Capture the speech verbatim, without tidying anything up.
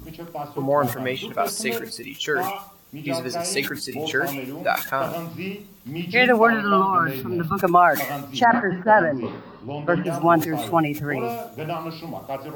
For more information about Sacred City Church, please visit sacred city church dot com. Hear the word of the Lord from the book of Mark, chapter seven, verses one through twenty-three.